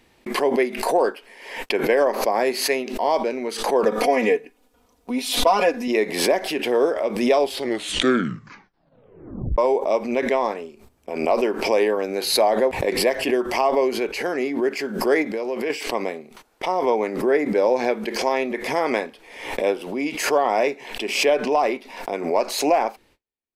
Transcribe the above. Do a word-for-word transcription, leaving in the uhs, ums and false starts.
probate court. To verify, Saint Aubin was court-appointed. We spotted the executor of the Elson estate of Nagani. Another player in this saga, Executor Pavo's attorney, Richard Graybill of Ishpeming. Pavo and Graybill have declined to comment as we try to shed light on what's left